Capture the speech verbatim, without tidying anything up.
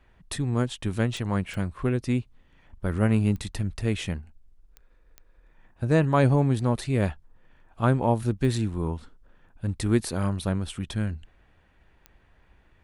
too much to venture my tranquillity by running into temptation. And then my home is not here. I'm of the busy world, and to its arms I must return.